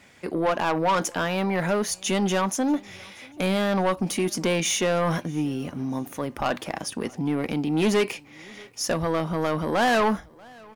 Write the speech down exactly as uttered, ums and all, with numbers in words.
What I Want. I am your host, Jen Johnson, and welcome to today's show, the monthly podcast with newer indie music. So hello, hello, hello.